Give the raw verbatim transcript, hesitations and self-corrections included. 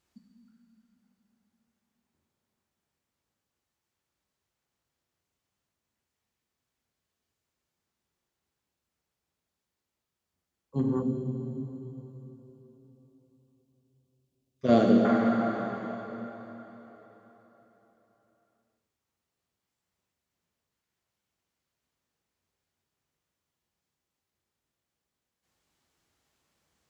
Ujú. Claro.